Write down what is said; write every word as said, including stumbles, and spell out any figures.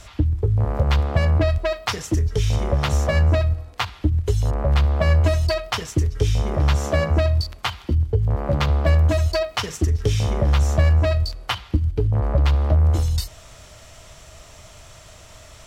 Just a kiss. Just a kiss. Just a kiss.